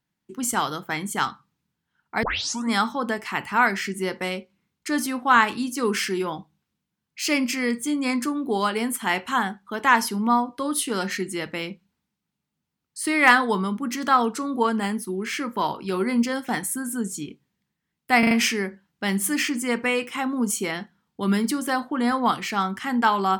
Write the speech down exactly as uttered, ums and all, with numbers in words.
不小的反响。而四年后的卡塔尔世界杯，这句话依旧适用。甚至今年中国连裁判和大熊猫都去了世界杯。虽然我们不知道中国男足是否有认真反思自己，但是本次世界杯开幕前，我们就在互联网上看到了